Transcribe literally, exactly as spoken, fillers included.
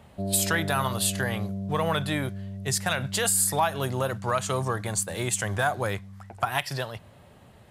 straight down on the string. What I want to do is kind of just slightly let it brush over against the A string. That way, if I accidentally